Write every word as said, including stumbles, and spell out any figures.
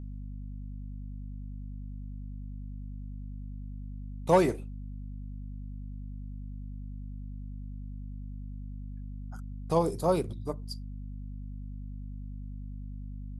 طاير. طاير طاير بالظبط.